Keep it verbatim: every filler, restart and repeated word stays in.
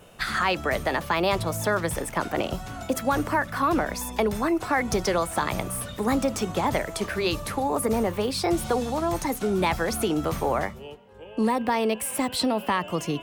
hybrid than a financial services company. It's one part commerce and one part digital science, blended together to create tools and innovations the world has never seen before. Led by an exceptional faculty